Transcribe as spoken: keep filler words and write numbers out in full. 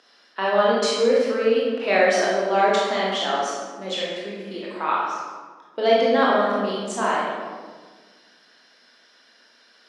I wanted two or three pairs of the large clamshells, measuring three feet across, but I did not want the meat inside.